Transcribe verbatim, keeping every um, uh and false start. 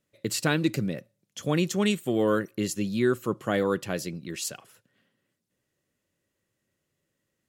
It's time to commit. twenty twenty-four is the year for prioritizing yourself.